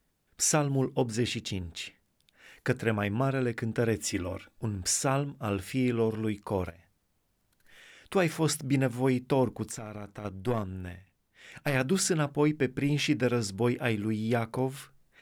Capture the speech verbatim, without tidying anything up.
Psalmul optzeci și cinci. Către mai marele cântăreților, un psalm al fiilor lui Core. Tu ai fost binevoitor cu țara ta, Doamne, ai adus înapoi pe prinșii de război ai lui Iacov,